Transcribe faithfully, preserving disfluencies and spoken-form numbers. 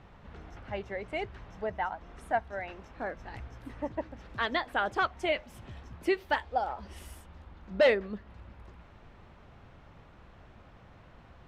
hydrated without suffering. Perfect. And that's our top tips to fat loss. Boom.